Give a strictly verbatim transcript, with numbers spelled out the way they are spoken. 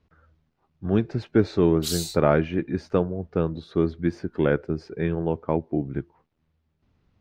Muitas pessoas em traje estão montando suas bicicletas em um local público.